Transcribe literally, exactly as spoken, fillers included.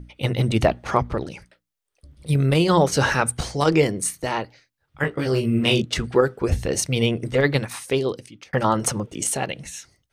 and, and do that properly. You may also have plugins that aren't really made to work with this, meaning they're going to fail if you turn on some of these settings.